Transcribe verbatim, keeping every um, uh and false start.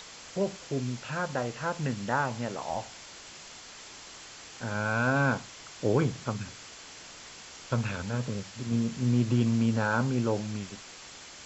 ควบคุมธาตุใดธาตุหนึ่งได้เนี่ยเหรออ่าโอ้ยคำถามคำถามน่าจะมีมีดินมีน้ำมีลมมี